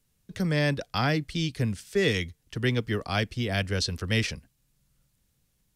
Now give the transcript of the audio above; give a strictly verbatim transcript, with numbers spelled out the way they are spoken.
Command ipconfig to bring up your I P address information.